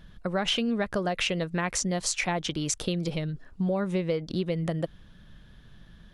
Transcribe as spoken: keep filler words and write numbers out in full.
A rushing recollection of Maxineff's tragedies came to him, more vivid even than the